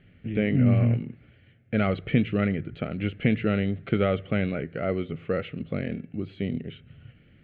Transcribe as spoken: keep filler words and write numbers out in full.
thing. Mm-hmm. Um, and I was pinch running at the time, just pinch running because I was playing like I was a freshman playing with seniors.